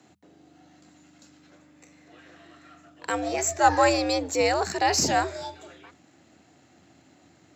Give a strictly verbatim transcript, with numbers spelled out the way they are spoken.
а мне с тобой иметь дело хорошо